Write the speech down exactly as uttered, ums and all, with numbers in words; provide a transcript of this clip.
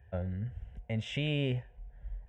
Um, and she